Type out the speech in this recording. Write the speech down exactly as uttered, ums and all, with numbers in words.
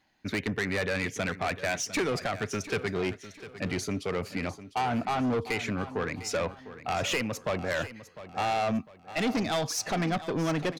we can bring the Identity Center podcast to those conferences typically and do some sort of, you know, on, on location recording. So uh, shameless plug there. Um, anything else coming up that we want to get